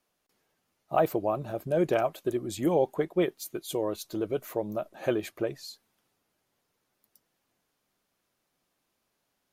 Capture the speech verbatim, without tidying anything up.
I for one have no doubt that it was your quick wits that saw us delivered from that hellish place.